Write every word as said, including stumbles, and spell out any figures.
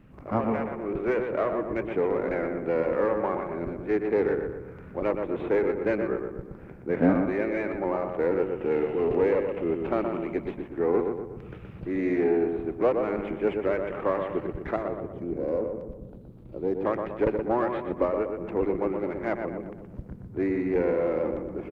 How was this? Albert Mitchell and uh, Earl Monaghan and Jay Taylor went up to the sale at Denver. They found yeah. a young animal out there that uh, will weigh up to a ton when he gets his growth. He is, the bloodlines are just right to cross with the cow that you have. Uh, they talked to Judge Morrison about it and told him what was going to happen. The, uh, the